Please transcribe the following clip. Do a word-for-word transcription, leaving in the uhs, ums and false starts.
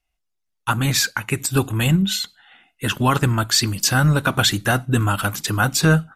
A més, aquests documents es guarden maximitzant la capacitat d'emmagatzematge